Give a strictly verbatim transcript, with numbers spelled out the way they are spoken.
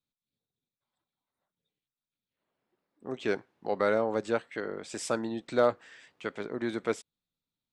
Ok. Bon bah là, on va dire que ces cinq minutes-là, tu vas pas- au lieu de passer